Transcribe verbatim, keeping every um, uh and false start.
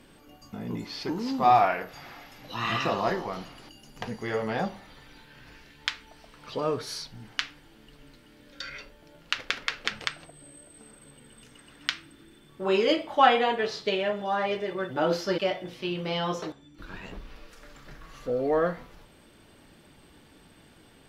ninety-six point five. Wow. That's a light one. I think we have a male? Close. We didn't quite understand why they were mostly getting females. And go ahead. Four.